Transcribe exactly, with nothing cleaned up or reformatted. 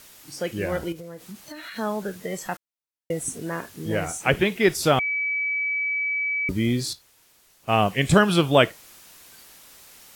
Just like you yeah. weren't leaving like, what the hell did this happen? This and that. And yeah, this. I think it's um, movies. Um, in terms of like